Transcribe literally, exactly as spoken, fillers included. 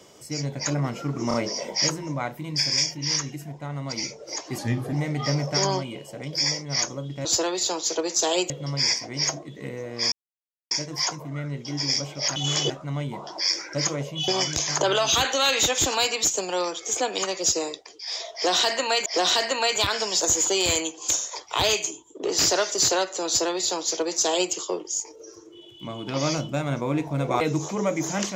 بنتكلم عن شرب الميه، لازم نبقى عارفين ان سبعين في المية من الجسم بتاعنا ميه، تسعين في المية من الدم بتاعنا ميه، سبعين في المية من العضلات بتاعتنا ميه، سبعين تلاتة وستين في المية من الجلد والبشره بتاعتنا ميه، تلاتة وعشرين في المية. طب لو حد ما بيشربش الميه دي باستمرار، تسلم ايدك يا شاعر، لو حد الميه لو حد الميه دي عنده مش اساسيه، يعني عادي شربت شربت ما شربتش ما شربتش عادي خالص. ما هو ده غلط بقى، ما انا بقول لك وانا بقى الدكتور ما بيفهمش